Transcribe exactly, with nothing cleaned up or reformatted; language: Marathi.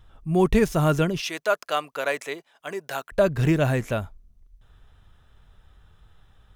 मोठे सहाजण शेतात काम करायचे आणि धाकटा घरी रहायचा.